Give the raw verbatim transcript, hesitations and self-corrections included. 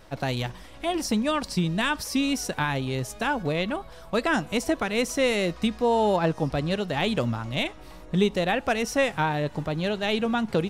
batalla. El señor Sinapsis, ahí está, bueno. Oigan, este parece tipo al compañero de Iron Man, ¿eh? Literal parece al compañero de Iron Man que ahorita